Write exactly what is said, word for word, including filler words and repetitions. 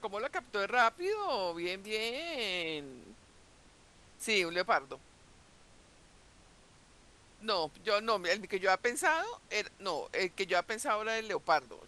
¿Cómo lo captó rápido? Bien, bien. Sí, un leopardo. No, yo no, el que yo había pensado, era, no, el que yo había pensado era el leopardo.